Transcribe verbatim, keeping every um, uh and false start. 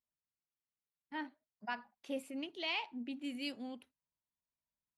Heh, bak kesinlikle bir diziyi unutup